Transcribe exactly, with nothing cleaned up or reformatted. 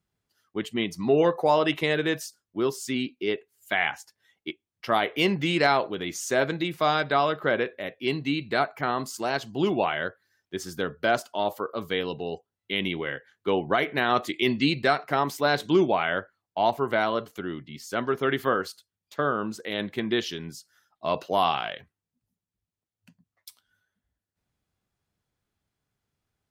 which means more quality candidates will see it fast. It, try Indeed out with a seventy-five dollars credit at Indeed.com slash Blue Wire. This is their best offer available anywhere. Go right now to Indeed.com slash Blue Wire. Offer valid through December thirty-first. Terms and conditions apply.